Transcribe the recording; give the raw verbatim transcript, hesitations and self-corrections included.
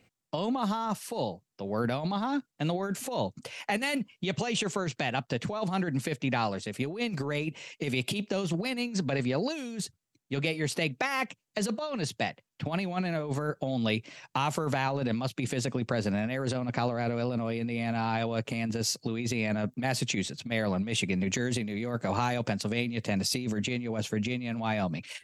Omaha full, the word Omaha and the word full. And then you place your first bet up to one thousand two hundred fifty dollars. If you win, great. If you keep those winnings, but if you lose, you'll get your stake back as a bonus bet. twenty-one and over only. Offer valid and must be physically present in Arizona, Colorado, Illinois, Indiana, Iowa, Kansas, Louisiana, Massachusetts, Maryland, Michigan, New Jersey, New York, Ohio, Pennsylvania, Tennessee, Virginia, West Virginia, and Wyoming.